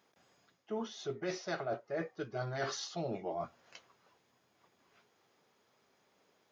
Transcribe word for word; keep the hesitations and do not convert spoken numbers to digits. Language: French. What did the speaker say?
Tous baissèrent la tête d'un air sombre.